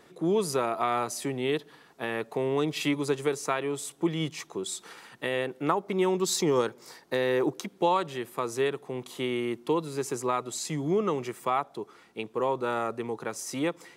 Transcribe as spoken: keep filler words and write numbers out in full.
recusa a se unir é, com antigos adversários políticos. É, na opinião do senhor, é, o que pode fazer com que todos esses lados se unam de fato em prol da democracia